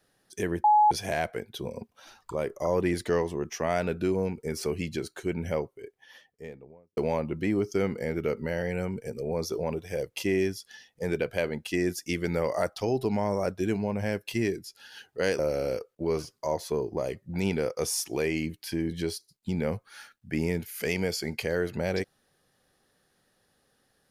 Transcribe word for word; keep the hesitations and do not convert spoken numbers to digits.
everything just happened to him. Like all these girls were trying to do him, and so he just couldn't help it. And the ones that wanted to be with him ended up marrying him, and the ones that wanted to have kids ended up having kids, even though I told them all I didn't want to have kids, right? Uh, was also like Nina, a slave to just, you know, being famous and charismatic.